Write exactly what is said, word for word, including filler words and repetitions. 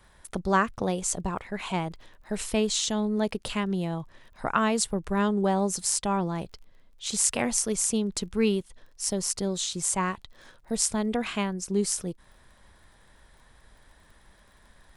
The black lace about her head, her face shone like a cameo, her eyes were brown wells of starlight. She scarcely seemed to breathe, so still she sat, her slender hands loosely